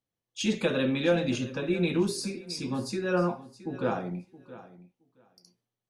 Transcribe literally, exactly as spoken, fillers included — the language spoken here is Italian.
Circa tre milioni di cittadini russi si considerano ucraini.